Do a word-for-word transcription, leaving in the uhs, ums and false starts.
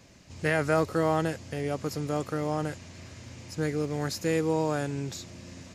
They have Velcro on it. Maybe I'll put some Velcro on it to make it a little bit more stable, and